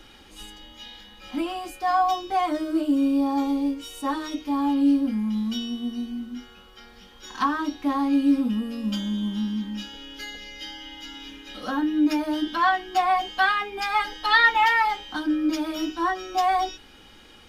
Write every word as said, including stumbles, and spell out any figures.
Please don't bury us, I got you, I got you. Running, running, running, running, running, running.